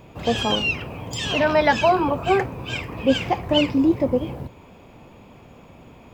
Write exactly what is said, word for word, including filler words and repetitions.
Por favor. Pero me la puedo mojar. Deja, tranquilito, querés.